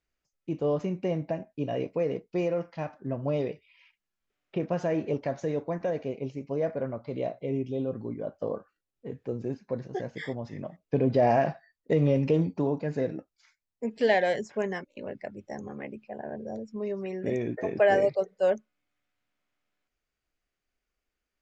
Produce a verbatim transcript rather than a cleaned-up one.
y todos intentan y nadie puede, pero el Cap lo mueve. ¿Qué pasa ahí? El Cap se dio cuenta de que él sí podía, pero no quería herirle el orgullo a Thor. Entonces, por eso se hace como si no. Pero ya en Endgame tuvo que hacerlo. Claro, es buen amigo el Capitán América, la verdad, es muy humilde Sí, sí, comparado sí. con Thor.